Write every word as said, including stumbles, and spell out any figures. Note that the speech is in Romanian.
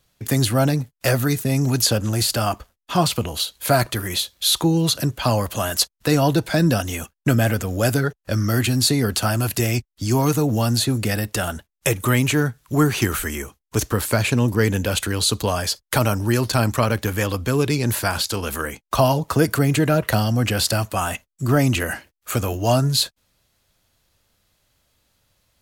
things running, everything would suddenly stop. Hospitals, factories, schools, and power plants, they all depend on you. No matter the weather, emergency, or time of day, you're the ones who get it done. At Grainger, we're here for you with professional-grade industrial supplies. Count on real-time product availability and fast delivery. Call, click Grainger dot com, or just stop by. Grainger, for the ones